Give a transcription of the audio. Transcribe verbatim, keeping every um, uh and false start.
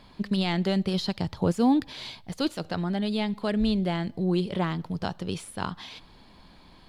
milyen döntéseket hozunk. Ezt úgy szoktam mondani, hogy ilyenkor minden új ránk mutat vissza.